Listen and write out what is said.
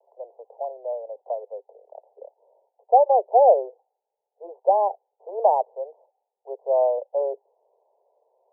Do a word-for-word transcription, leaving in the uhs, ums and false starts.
and for twenty million dollars as part of their team next year. Ketel Marte, he's got team options, which are a